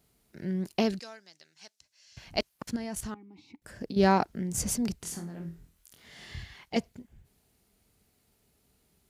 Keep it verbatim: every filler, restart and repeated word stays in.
ev görmedim. Hep etrafına ya sarmaşık ya sesim gitti sanırım. Et,